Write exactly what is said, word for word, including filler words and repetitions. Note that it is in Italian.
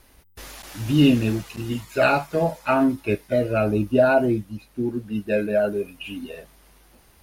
Viene utilizzato anche per alleviare i disturbi delle allergie.